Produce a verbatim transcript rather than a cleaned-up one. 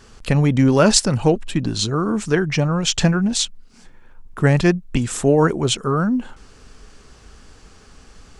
Can we do less than hope to deserve their generous tenderness, granted before it was earned?